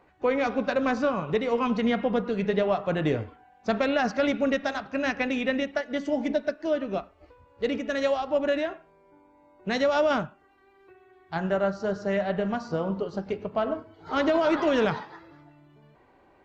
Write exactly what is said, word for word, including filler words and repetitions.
Kau ingat aku tak ada masa? Jadi orang macam ni apa patut kita jawab pada dia? Sampai last sekali pun dia tak nak perkenalkan diri dan dia tak, dia suruh kita teka juga. Jadi kita nak jawab apa pada dia? Nak jawab apa? Anda rasa saya ada masa untuk sakit kepala? Ah, jawab itu je lah.